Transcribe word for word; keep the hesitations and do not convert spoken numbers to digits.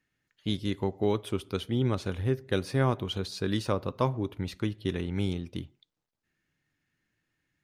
Riigikogu otsustas viimasel hetkel seadusesse lisada tahud, mis kõigile ei meeldi.